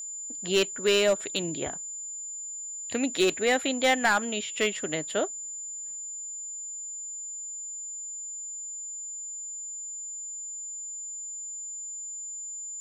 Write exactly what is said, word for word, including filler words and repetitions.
Gateway of India. তুমি gateway of ইন্ডিয়ার নাম নিশ্চয়ই শুনেছ।